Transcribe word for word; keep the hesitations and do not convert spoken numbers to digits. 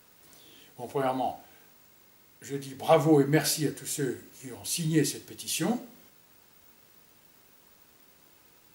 Bon, premièrement, je dis bravo et merci à tous ceux qui ont signé cette pétition.